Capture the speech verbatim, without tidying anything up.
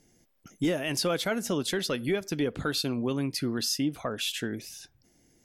Yeah. And so I try to tell the church, like, you have to be a person willing to receive harsh truth.